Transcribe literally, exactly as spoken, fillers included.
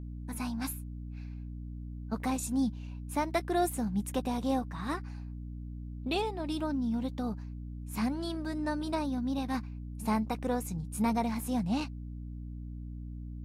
ございます。お返しにサンタクロースを見つけてあげようか。例の理論によるとさんにんぶんの未来を見ればサンタクロースにつながるはずよね。